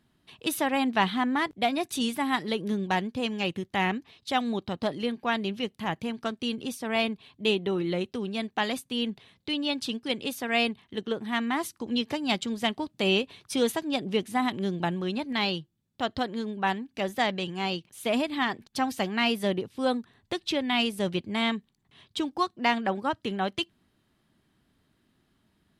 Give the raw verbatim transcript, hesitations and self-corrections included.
Israel và Hamas đã nhất trí gia hạn lệnh ngừng bắn thêm ngày thứ tám trong một thỏa thuận liên quan đến việc thả thêm con tin Israel để đổi lấy tù nhân Palestine. Tuy nhiên, chính quyền Israel, lực lượng Hamas cũng như các nhà trung gian quốc tế chưa xác nhận việc gia hạn ngừng bắn mới nhất này. Thỏa thuận ngừng bắn kéo dài bảy ngày sẽ hết hạn trong sáng nay giờ địa phương, tức trưa nay giờ Việt Nam. Trung Quốc đang đóng góp tiếng nói tích